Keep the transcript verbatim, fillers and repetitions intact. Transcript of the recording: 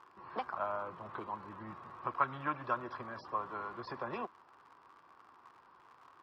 D'accord. Euh, donc dans le début, à peu près le milieu du dernier trimestre de, de cette année.